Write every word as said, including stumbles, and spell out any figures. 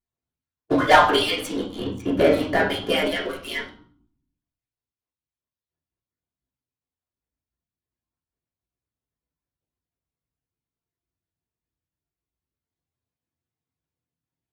Hola, Uriel, sí, sí, te bien, también quedaría muy bien.